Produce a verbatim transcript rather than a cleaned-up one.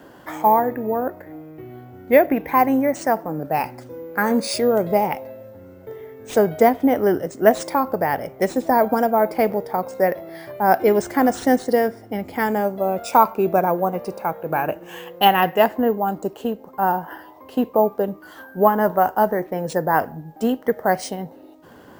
hard work, you'll be patting yourself on the back. I'm sure of that. So definitely, let's, let's talk about it. This is our, one of our table talks that uh, it was kind of sensitive and kind of uh, chalky, but I wanted to talk about it. And I definitely want to keep uh, keep open one of the uh, other things about deep depression